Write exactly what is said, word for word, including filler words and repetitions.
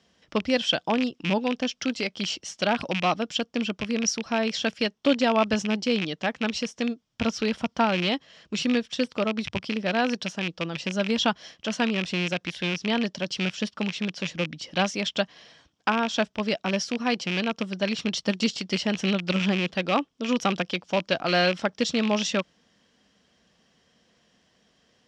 Po pierwsze, oni mogą też czuć jakiś strach, obawę przed tym, że powiemy, słuchaj szefie, to działa beznadziejnie, tak? Nam się z tym pracuje fatalnie, musimy wszystko robić po kilka razy, czasami to nam się zawiesza, czasami nam się nie zapisują zmiany, tracimy wszystko, musimy coś robić raz jeszcze, a szef powie, ale słuchajcie, my na to wydaliśmy czterdzieści tysięcy na wdrożenie tego, rzucam takie kwoty, ale faktycznie może się